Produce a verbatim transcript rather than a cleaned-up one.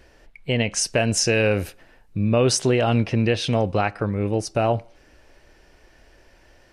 inexpensive, mostly unconditional black removal spell.